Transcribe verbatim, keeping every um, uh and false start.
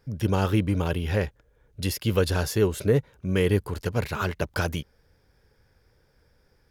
دماغی بیماری ہے جس کی وجہ سے اس نے میرے کُرتے پر رال ٹپکا دی۔